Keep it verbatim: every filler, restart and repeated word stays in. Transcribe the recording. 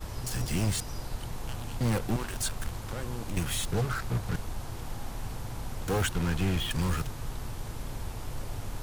задействование улицы, компании и все, что... То, что, надеюсь, может